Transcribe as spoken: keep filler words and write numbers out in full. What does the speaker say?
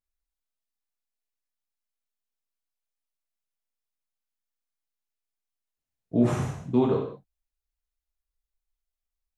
Uf, duro.